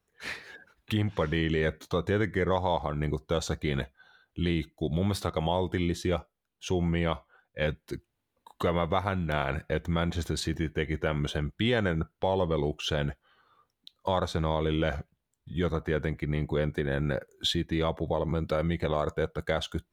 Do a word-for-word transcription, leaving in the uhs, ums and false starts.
kimppadiili, että tota, tietenkin rahahan niin kuin tässäkin liikkuu. Mun mielestä aika maltillisia summia, että kyllä mä vähän näen, että Manchester City teki tämmöisen pienen palveluksen Arsenalille, jota tietenkin niin kuin entinen City-apuvalmentaja Mikel Arteta käskytti